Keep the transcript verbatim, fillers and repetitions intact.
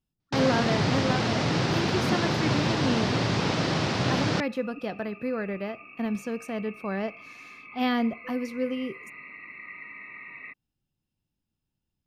I love it, I love it. Thank you so much for joining me. I haven't read your book yet, but I pre-ordered it, and I'm so excited for it, and I was really